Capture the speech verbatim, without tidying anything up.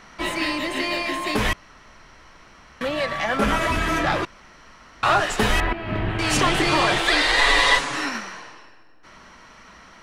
See, this is see. Me and Emma. That was us. Start the car.